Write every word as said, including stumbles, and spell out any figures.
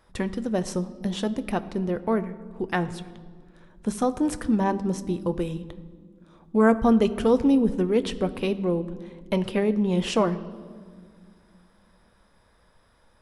turned to the vessel and showed the captain their order, who answered, "The Sultan's command must be obeyed." Whereupon they clothed me with the rich brocade robe and carried me ashore.